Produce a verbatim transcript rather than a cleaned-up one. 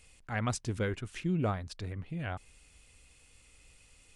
I must devote a few lines to him here.